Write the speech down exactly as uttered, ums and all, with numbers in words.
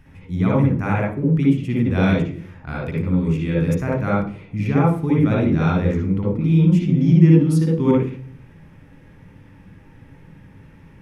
e aumentar a competitividade. A tecnologia da startup já foi validada junto ao cliente líder do setor,